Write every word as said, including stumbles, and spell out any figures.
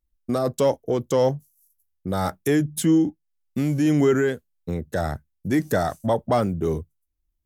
na-atọ ụtọ na etu ndị nwere nkà dịka Kpakpando